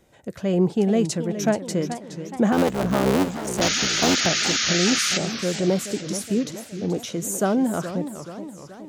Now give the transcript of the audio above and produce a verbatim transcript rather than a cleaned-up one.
a claim he later retracted. Mohammed Rouhani said he contacted police after a domestic dispute in which his son, Ahmed